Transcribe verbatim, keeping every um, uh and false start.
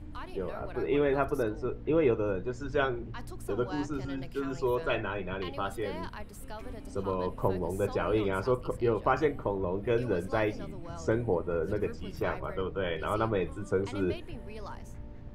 有啊，不，因为他不能说，因为有的人就是像有的故事是，就是说在哪里哪里发现什么恐龙的脚印啊，说有发现恐龙跟人在一起生活的那个迹象嘛，对不对？然后他们也自称是